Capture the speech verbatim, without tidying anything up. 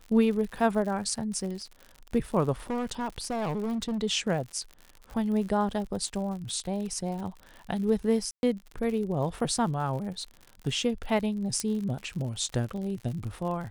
We recovered our senses before the foretopsail went into shreds, when we got up a storm staysail, and with this did pretty well for some hours, the ship heading the sea much more steadily than before.